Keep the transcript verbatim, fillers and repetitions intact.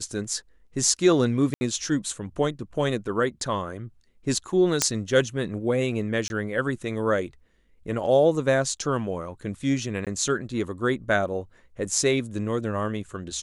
distance, his skill in moving his troops from point to point at the right time, his coolness in judgment in weighing and measuring everything right, in all the vast turmoil, confusion, and uncertainty of a great battle, had saved the Northern army from destruction.